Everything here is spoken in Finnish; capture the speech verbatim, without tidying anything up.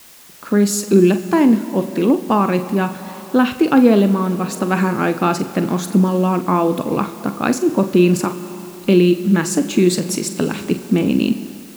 Chris yllättäen otti luparit ja lähti ajelemaan vasta vähän aikaa sitten ostamallaan autolla takaisin kotiinsa, eli Massachusettsista lähti Maineen.